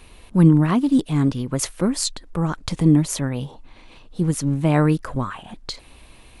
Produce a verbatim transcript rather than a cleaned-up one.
When Raggedy Andy was first brought to the nursery, he was very quiet.